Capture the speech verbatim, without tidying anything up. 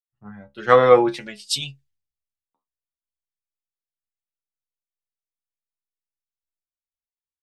Ah, tu joga Ultimate Team?